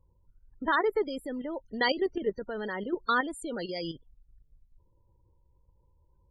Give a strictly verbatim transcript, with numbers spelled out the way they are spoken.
భారతదేశంలో నైరుతి రుతుపవనాలు ఆలస్యమయ్యాయి.